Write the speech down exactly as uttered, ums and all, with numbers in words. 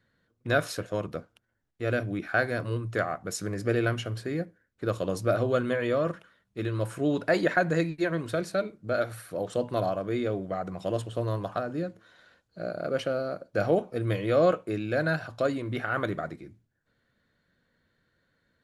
نفس الحوار ده. يا لهوي حاجة ممتعة. بس بالنسبة لي لام شمسية كده خلاص بقى هو المعيار اللي المفروض أي حد هيجي يعمل مسلسل بقى في أوساطنا العربية، وبعد ما خلاص وصلنا للمرحلة ديت، آه، يا باشا ده هو المعيار اللي أنا هقيم بيه عملي بعد كده.